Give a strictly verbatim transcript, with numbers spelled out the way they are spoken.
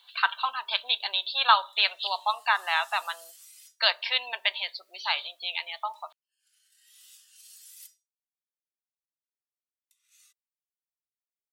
ขัดข้องทางเทคนิคอันนี้ที่เราเตรียมตัวป้องกันแล้วแต่มันเกิดขึ้นมันเป็นเหตุสุดวิสัยจริงๆอันนี้ต้องขอ